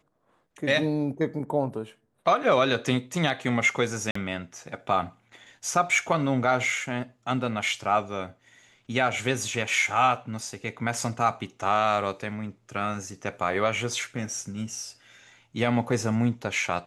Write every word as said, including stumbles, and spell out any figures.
O que é que É. me, o que é que me contas? Olha, olha, tem- tinha aqui umas coisas em mente. Epá, sabes quando um gajo eh, anda na estrada e às vezes é chato, não sei o quê, começam-te a apitar ou tem muito trânsito. Epá, eu às vezes penso nisso e é uma coisa muito chata.